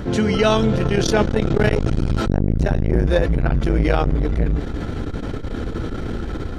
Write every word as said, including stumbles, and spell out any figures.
too young to do something great, let me tell you that you're not too young. You can